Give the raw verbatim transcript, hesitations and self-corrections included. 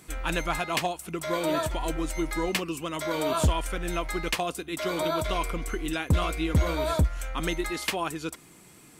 I never had a heart for the roads, but I was with role models when I rode. So I fell in love with the cars that they drove. They were dark and pretty like Nadia Rose. I made it this far, here's a